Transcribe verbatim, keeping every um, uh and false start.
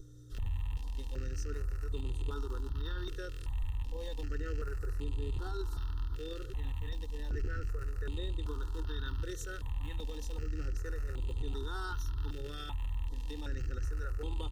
y comenzó el Instituto Municipal de Urbanismo y Hábitat, hoy acompañado por el presidente de CALF, por el gerente general de CALF, por el intendente y por la gente de la empresa, viendo cuáles son las últimas acciones en la cuestión de gas, cómo va el tema de la instalación de las bombas